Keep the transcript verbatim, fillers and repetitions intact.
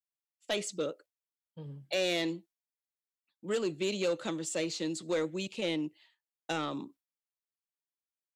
Facebook mm-hmm. and really video conversations where we can um,